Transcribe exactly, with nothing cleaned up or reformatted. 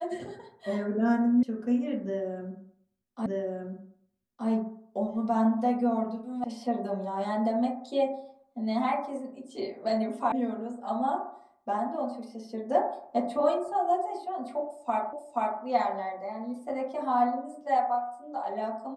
Evlendim, çok ayırdım. Ay Dım. Ay, onu ben de gördüm ve şaşırdım ya. Yani demek ki, hani, herkesin içi, hani, ama ben de ona çok şaşırdım. Ya, çoğu insan zaten şu an çok farklı farklı yerlerde. Yani lisedeki hâlimizle baktığında alakamız